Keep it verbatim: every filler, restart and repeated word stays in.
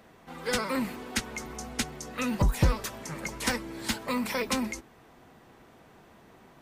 Yeah. Mm. Mm. Okay. Okay. Okay. Mm.